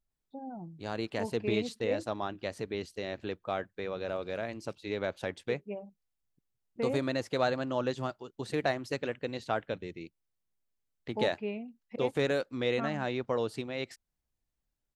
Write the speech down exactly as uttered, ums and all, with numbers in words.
यार ये कैसे ओके बेचते हैं फिर। सामान, कैसे बेचते हैं फ्लिपकार्ट पे वगैरह वगैरह, इन सब चीज़ें वेबसाइट्स पे। ठीक है। तो फिर फिर। मैंने इसके बारे में नॉलेज उसी टाइम से कलेक्ट करनी स्टार्ट कर दी थी। ठीक है। ओके तो फिर। फिर मेरे ना हाँ। यहाँ ये पड़ोसी में एक